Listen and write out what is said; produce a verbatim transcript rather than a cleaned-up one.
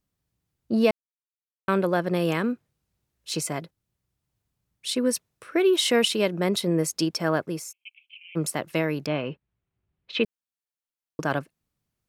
Yes, around eleven a m, she said. She was pretty sure she had mentioned this detail at least six times that very day. She pulled out of